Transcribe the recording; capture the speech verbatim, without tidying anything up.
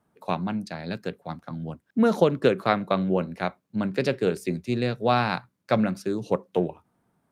ความมั่นใจและเกิดความกังวลเมื่อคนเกิดความกังวลครับมันก็จะเกิดสิ่งที่เรียกว่ากำลังซื้อหดตัว